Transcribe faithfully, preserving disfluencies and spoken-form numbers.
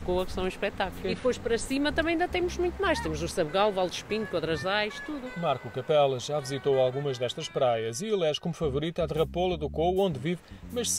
Lagoa, que são um espetáculo. E depois para cima também ainda temos muito mais. Temos o Sabugal, Val de Espinho, Quadrasais, tudo. Marco Capelas já visitou algumas destas praias e elege como favorita a de Rapola do Coo, onde vive, mas